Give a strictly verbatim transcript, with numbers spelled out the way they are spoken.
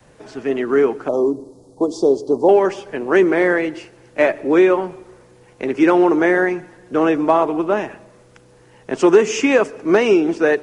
of any real code, which says divorce and remarriage at will, and if you don't want to marry, don't even bother with that. And so this shift means that